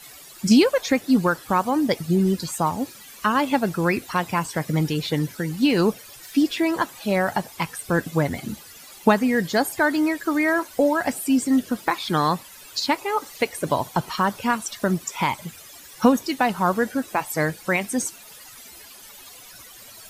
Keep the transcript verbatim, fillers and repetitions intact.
Do you have a tricky work problem that you need to solve? I have a great podcast recommendation for you featuring a pair of expert women. Whether you're just starting your career or a seasoned professional, check out Fixable, a podcast from TED, hosted by Harvard professor Frances.